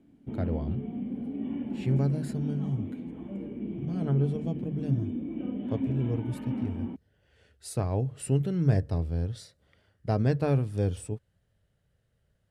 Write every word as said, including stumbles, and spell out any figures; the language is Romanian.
care o am și îmi va da să mănânc. Man, am rezolvat problema papilelor gustative. Sau sunt în metavers, dar metaversul